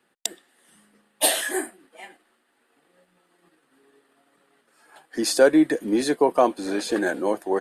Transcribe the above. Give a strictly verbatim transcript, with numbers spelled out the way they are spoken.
He studied musical composition at Northwestern